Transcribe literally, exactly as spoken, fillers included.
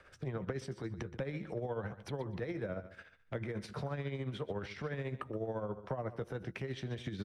you know, basically debate or throw data against claims or shrink or product authentication issues,